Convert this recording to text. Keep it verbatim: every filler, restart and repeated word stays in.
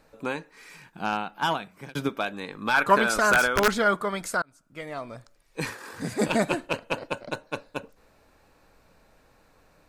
Uh, ale každopádne Mark Comic Sans, Sarev... používajú Comic Sans, geniálne.